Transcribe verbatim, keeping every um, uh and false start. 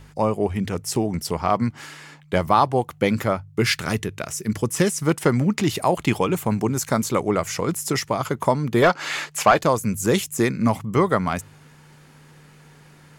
Euro hinterzogen zu haben. Der Warburg-Banker bestreitet das. Im Prozess wird vermutlich auch die Rolle von Bundeskanzler Olaf Scholz zur Sprache kommen, der zweitausendsechzehn noch Bürgermeister